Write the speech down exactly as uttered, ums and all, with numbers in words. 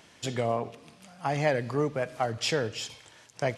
Years ago, I had a group at our church. In fact,